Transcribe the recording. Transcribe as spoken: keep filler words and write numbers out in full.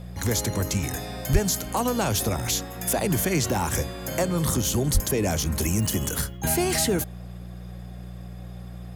Kwesterkwartier wenst alle luisteraars fijne feestdagen en een gezond tweeduizend drieëntwintig. Veegsurf